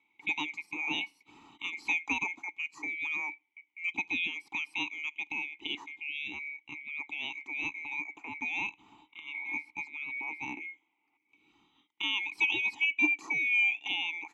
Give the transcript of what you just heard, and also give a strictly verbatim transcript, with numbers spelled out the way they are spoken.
You're going to see this. And so go and probably to, you know, look at the U S space and look at the basically and, and look at it and look at it and as, as well as um, um, so I was hoping to um,